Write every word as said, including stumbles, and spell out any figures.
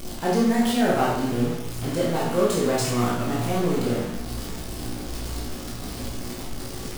I did not care about eating and did not go to the restaurant, but my family did.